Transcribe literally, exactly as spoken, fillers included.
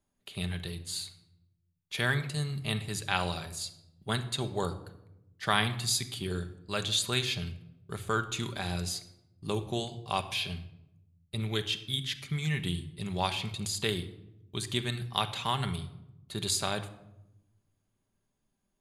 Candidates. Charrington and his allies went to work trying to secure legislation referred to as local option, in which each community in Washington state was given autonomy to decide